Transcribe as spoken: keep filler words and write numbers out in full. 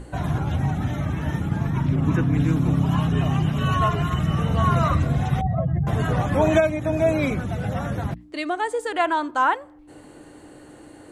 Pusat milieu. Tunggangi, tunggangi. Terima kasih sudah nonton.